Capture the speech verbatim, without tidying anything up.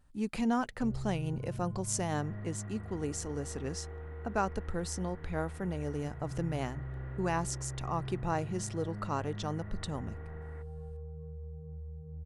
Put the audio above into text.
You cannot complain if Uncle Sam is equally solicitous about the personal paraphernalia of the man who asks to occupy his little cottage on the Potomac.